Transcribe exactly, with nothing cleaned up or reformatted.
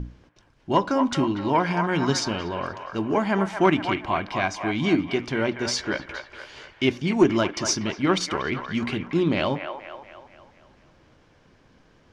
Welcome to Lorehammer Listener Lore, the Warhammer forty K podcast where you get to write the script. If you would like to submit your story, you can email